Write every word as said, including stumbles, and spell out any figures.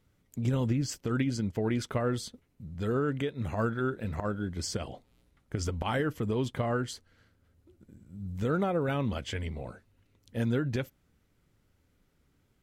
you know, these thirties and forties cars, they're getting harder and harder to sell because the buyer for those cars, they're not around much anymore. And they're diff-